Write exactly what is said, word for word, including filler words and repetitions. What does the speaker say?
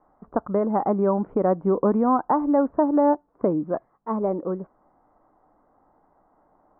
استقبالها اليوم في راديو أوريون. أهلا وسهلا فايزة. أهلا أولو.